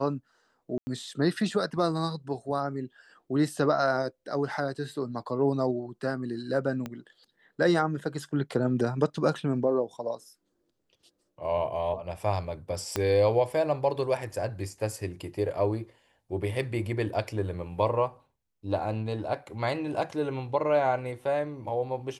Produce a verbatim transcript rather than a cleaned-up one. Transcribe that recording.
ومش ما فيش وقت بقى ان انا اطبخ واعمل، ولسه بقى اول حاجه تسلق المكرونه وتعمل اللبن وال... لا يا عم، فاكس كل الكلام ده، بطلب اكل من بره وخلاص. اه اه انا فاهمك، بس هو فعلا برضو الواحد ساعات بيستسهل كتير قوي، وبيحب يجيب الاكل اللي من بره. لان الاكل، مع ان الاكل اللي من بره يعني فاهم، هو م- مش